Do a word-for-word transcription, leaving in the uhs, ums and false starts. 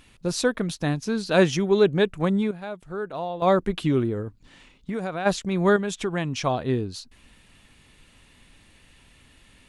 The circumstances, as you will admit when you have heard all, are peculiar. You have asked me where Mister Renshaw is.